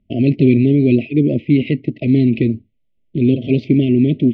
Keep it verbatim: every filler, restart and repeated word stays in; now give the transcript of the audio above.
عملت برنامج ولا حاجه بيبقى فيه حته امان كده، اللي هو خلاص فيه معلومات